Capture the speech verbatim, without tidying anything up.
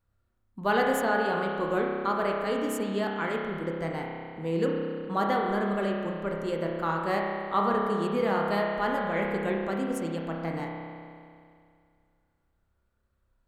வலதுசாரி அமைப்புகள் அவரை கைது செய்ய அழைப்பு விடுத்தன, மேலும் மத உணர்வுகளை புண்படுத்தியதற்காக அவருக்கு எதிராக பல வழக்குகள் பதிவு செய்யப்பட்டன.